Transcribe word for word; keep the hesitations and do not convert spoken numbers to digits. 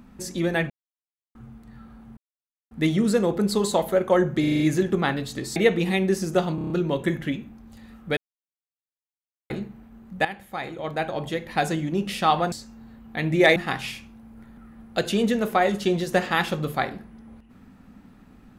even at they use an open source software called Bazel to manage this. The idea behind this is the humble Merkle tree, where that file or that object has a unique SHA one and the hash. A change in the file changes the hash of the file.